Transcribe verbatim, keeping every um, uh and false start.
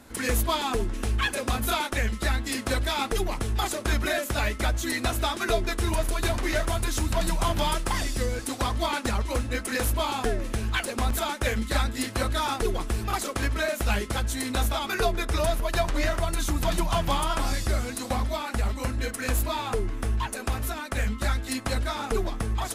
Place ball, and them attack them can't give your card. You want mash up the place like Katrina Star. Me love the clothes for you wear and the shoes for you have on. My girl, you a one, ya run the place ball, and them attack them can't give your card. You want mash up the place like Katrina Star. Me love the clothes for you wear and the shoes for you have on. My girl, you a one, ya run the place ball, and them attack them can't give your card. You want